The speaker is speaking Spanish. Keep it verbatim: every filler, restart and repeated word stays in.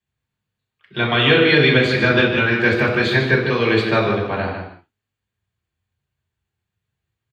La mayor biodiversidad del planeta está presente en todo el estado de Pará.